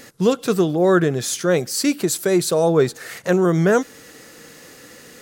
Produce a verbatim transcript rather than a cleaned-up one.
Look to the Lord in his strength. Seek his face always. And remember